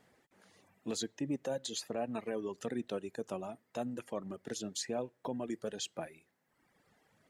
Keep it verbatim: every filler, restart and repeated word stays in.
Les activitats es faran arreu del territori català tant de forma presencial com a l'hiperespai.